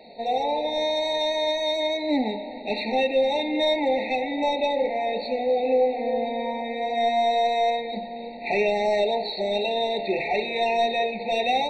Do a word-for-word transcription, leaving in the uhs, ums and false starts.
أشهد أن محمدا رسول الله. حي على الصلاة حي على الفلاح.